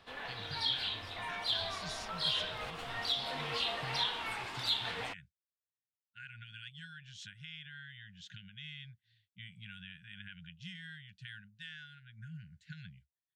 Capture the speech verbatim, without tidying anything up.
I don't know. They're like, you're just a hater. You're just coming in. You, you know, they, they didn't have a good year. You're tearing them down. I'm like, no, I'm telling you.